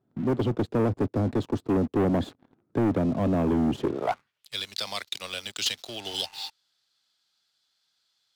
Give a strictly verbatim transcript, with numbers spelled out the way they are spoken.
voitaisiin oikeastaan lähteä tähän keskusteluun, Tuomas, teidän analyysillä. Eli mitä markkinoille nykyisin kuuluu. Ja